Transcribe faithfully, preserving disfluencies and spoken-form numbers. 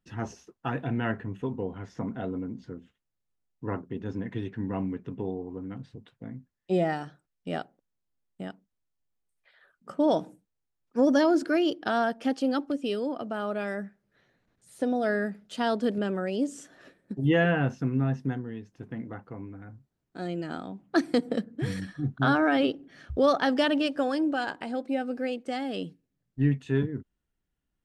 has uh, American football has some elements of rugby, doesn't it? Because you can run with the ball and that sort of thing. Yeah, yeah, yeah. Cool. Well, that was great uh, catching up with you about our similar childhood memories. Yeah, some nice memories to think back on there. I know. All right. Well, I've got to get going, but I hope you have a great day. You too.